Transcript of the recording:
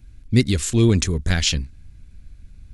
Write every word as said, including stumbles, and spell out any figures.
Mitya flew into a passion.